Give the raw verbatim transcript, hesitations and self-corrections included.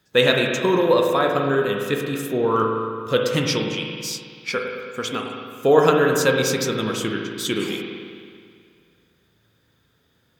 They have a total of five hundred fifty-four potential genes. Sure, for smelling. four hundred seventy-six of them are pseudogene.